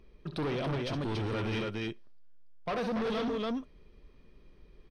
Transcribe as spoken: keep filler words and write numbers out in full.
துறை அமைச்சர் கூறுகிறது. படகு மூலம்